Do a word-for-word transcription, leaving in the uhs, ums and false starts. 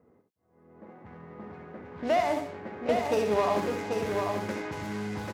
This is K's World. This is K's World.